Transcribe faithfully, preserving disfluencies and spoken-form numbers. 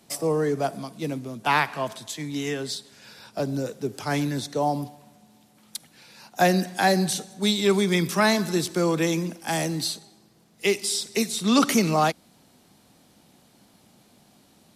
story about my, you know, my back after two years and the, the pain has gone. And and we you know, we've been praying for this building, and it's it's looking like